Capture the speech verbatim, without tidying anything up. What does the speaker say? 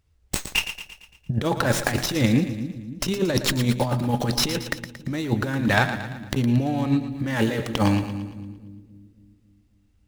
Dorcas Acheng tye lacung i ot moko cik me Uganda pi mon me Alep Tong.